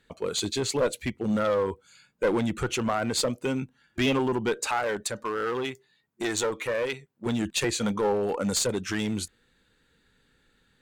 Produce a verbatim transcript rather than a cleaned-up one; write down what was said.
It just lets people know that when you put your mind to something, being a little bit tired temporarily is okay when you're chasing a goal and a set of dreams.